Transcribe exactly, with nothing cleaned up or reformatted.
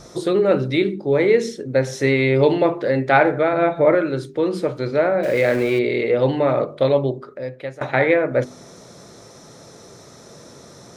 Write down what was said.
وصلنا لديل كويس، بس هم انت عارف بقى حوار السبونسر ده، يعني هم طلبوا ك- كذا حاجة بس